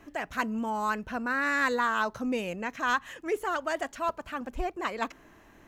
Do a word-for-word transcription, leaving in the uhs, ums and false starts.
ตั้งแต่พันมอญพม่าลาวเขมรนะคะไม่ทราบว่าจะชอบประทางประเทศไหนล่ะ